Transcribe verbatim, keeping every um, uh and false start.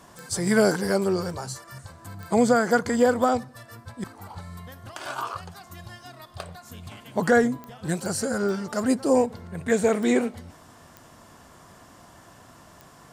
seguir agregando lo demás. Vamos a dejar que hierva. Ok, mientras el cabrito empieza a hervir,